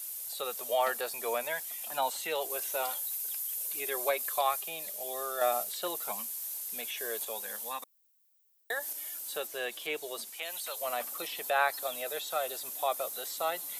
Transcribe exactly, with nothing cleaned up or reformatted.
so that the water doesn't go in there, and I'll seal it with uh, either white caulking or uh, silicone to make sure it's all there. We'll have it here so that the cable is pinned, so that when I push it back on the other side, it doesn't pop out this side.